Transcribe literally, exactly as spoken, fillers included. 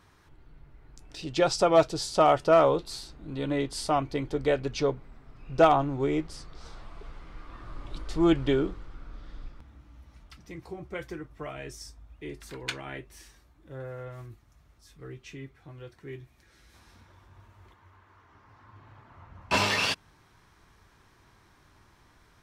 if you're just about to start out and you need something to get the job done with, it would do. I think compared to the price, it's alright. Um, it's very cheap, one hundred quid.